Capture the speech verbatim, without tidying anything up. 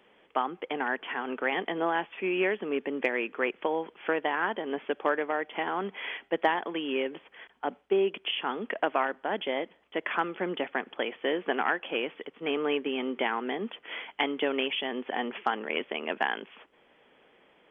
bump in our town grant in the last few years, and we've been very grateful for that and the support of our town. But that leaves a big chunk of our budget to come from different places. In our case, it's namely the endowment and donations and fundraising events.